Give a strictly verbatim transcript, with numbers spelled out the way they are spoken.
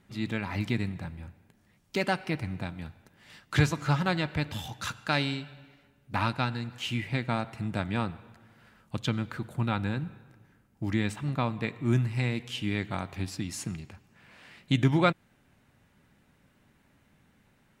지를 알게 된다면, 깨닫게 된다면, 그래서 그 하나님 앞에 더 가까이 나아가는 기회가 된다면 어쩌면 그 고난은 우리의 삶 가운데 은혜의 기회가 될 수 있습니다. 이 느부갓